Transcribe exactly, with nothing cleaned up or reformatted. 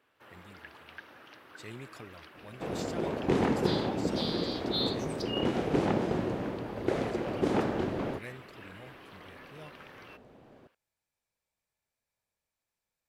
엔딩 곡은 제이미 컬러 원정 시작은 그랜 토리노 준비했고요.